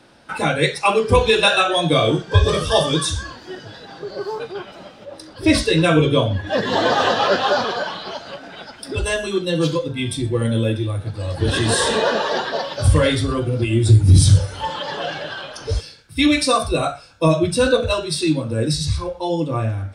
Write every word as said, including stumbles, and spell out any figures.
At it, I would probably have let that one go, but would have hovered. Fisting, that would have gone. But then we would never have got the beauty of wearing a lady like a glove, which is a phrase we're all going to be using this way. A few weeks after that, uh, we turned up at L B C one day. This is how old I am.